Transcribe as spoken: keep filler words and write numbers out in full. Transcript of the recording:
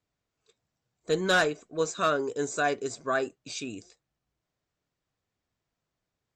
The knife was hung inside its bright sheath.